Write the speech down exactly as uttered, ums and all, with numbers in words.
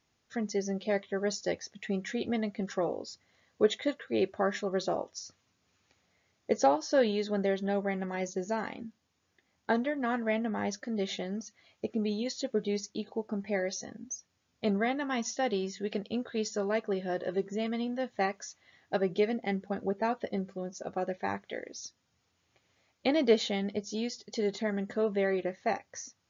differences in characteristics between treatment and controls, which could create partial results. It's also used when there's no randomized design. Under non-randomized conditions, it can be used to produce equal comparisons. In randomized studies, we can increase the likelihood of examining the effects of a given endpoint without the influence of other factors. In addition, it's used to determine covariate effects.